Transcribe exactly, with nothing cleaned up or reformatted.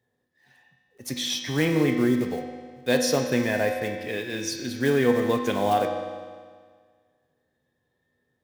It's extremely breathable. That's something that I think i is is really overlooked in a lot of